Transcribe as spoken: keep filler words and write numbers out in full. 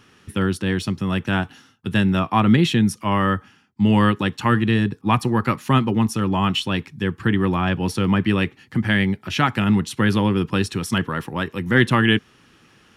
Thursday or something like that. But then the automations are more like targeted, lots of work up front, but once they're launched, like they're pretty reliable. So it might be like comparing a shotgun, which sprays all over the place, to a sniper rifle, right? Like very targeted,